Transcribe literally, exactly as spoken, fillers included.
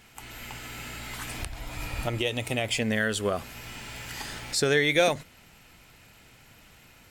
I'm getting a connection there as well. So there you go.